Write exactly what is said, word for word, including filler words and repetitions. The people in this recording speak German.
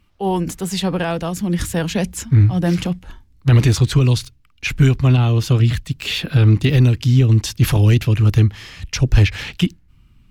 Und das ist aber auch das, was ich sehr schätze mhm. an diesem Job. Wenn man dir so zulässt, spürt man auch so richtig ähm, die Energie und die Freude, die du an diesem Job hast.